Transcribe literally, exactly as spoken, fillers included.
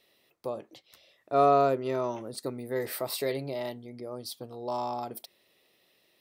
But, uh, you know, it's going to be very frustrating, and you're going to spend a lot of time.